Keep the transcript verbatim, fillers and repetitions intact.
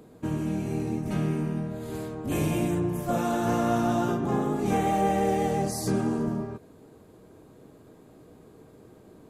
Nimfahamu Yesu.